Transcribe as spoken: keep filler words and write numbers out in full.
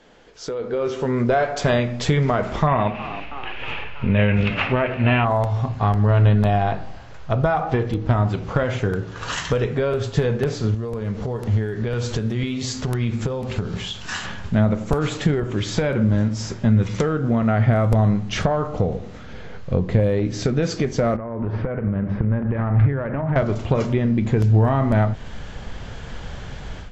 So it goes from that tank to my pump, and then right now I'm running at about fifty pounds of pressure, but it goes to, this is really important here, it goes to these three filters. Now the first two are for sediments, and the third one I have on charcoal. Okay, so this gets out all the sediments, and then down here I don't have it plugged in because where I'm at